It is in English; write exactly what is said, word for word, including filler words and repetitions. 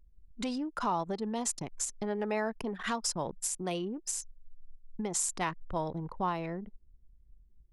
Do you call the domestics in an American household slaves? Miss Stackpole inquired.